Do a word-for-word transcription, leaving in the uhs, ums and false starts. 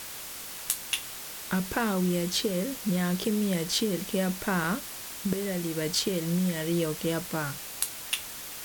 Apar wi achiel nyaka mia achiel gi apar bedo alip achiel mia ariyo gi apar.